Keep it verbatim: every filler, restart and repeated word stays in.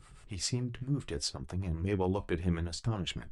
He seemed moved at something, and Mabel looked at him in astonishment.